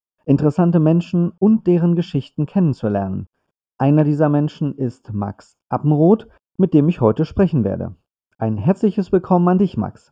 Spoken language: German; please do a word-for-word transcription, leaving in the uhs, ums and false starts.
interessante Menschen und deren Geschichten kennenzulernen. Einer dieser Menschen ist Max Appenroth, mit dem ich heute sprechen werde. Ein herzliches Willkommen an dich, Max.